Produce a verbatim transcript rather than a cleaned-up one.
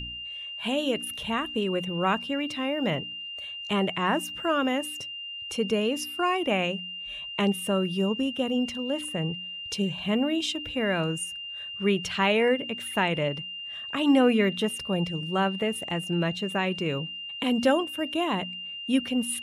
Hey, it's Kathy with Rock Your Retirement. And as promised, today's Friday, and so you'll be getting to listen to Henry Shapiro's Retired Excited. I know you're just going to love this as much as I do. And don't forget, you can